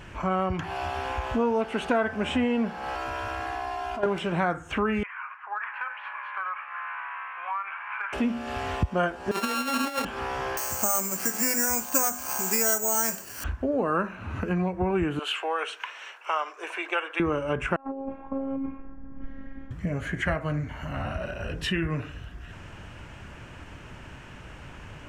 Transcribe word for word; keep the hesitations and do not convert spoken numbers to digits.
Um, little electrostatic machine. I wish it had three forty tips instead of one fifty. But if you're good, um, if you're doing your own stuff, D I Y, or, and what we'll use this for is, um, if you got to do a, a travel, you know, if you're traveling uh, to